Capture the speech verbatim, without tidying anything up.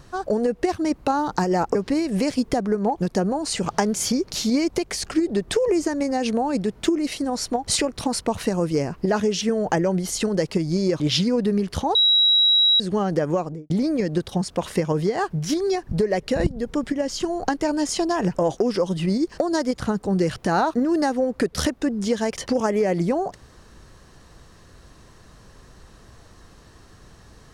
On ne permet pas à la développer véritablement, notamment sur Annecy, qui est exclue de tous les aménagements et de tous les financements sur le transport ferroviaire. La région a l'ambition d'accueillir les J O deux mille trente. Besoin d'avoir des lignes de transport ferroviaire dignes de l'accueil de populations internationales. Or, aujourd'hui, on a des trains qui ont des retards. Nous n'avons que très peu de directs pour aller à Lyon.